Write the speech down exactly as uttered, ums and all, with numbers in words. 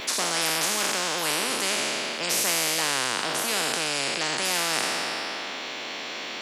cuando hayamos muerto. Bueno, es la opción que plantea